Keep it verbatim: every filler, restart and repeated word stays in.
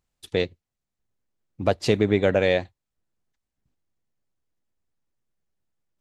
पे बच्चे भी बिगड़ रहे हैं।